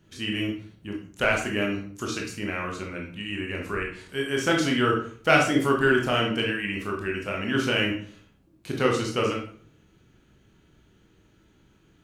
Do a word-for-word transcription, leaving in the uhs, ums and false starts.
eating, you fast again for sixteen hours, and then you eat again for eight. Essentially, you're fasting for a period of time, then you're eating for a period of time. And you're saying ketosis doesn't